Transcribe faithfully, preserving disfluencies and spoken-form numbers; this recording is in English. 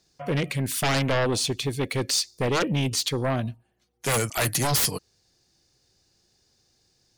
and it can find all the certificates that it needs to run. The ideal solution